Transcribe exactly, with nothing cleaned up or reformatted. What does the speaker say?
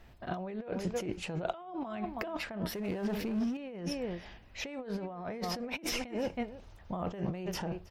And we looked at each other. Oh my gosh, we haven't seen each other for years. She was the one I used to meet in. Well, I didn't meet her.